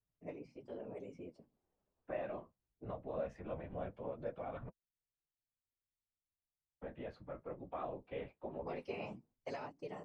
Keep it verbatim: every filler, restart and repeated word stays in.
felicito, te felicito. Pero no puedo decir lo mismo de, to de todas las. Me tienes súper preocupado, que es como... ¿Por qué? ¿Te la vas tirando?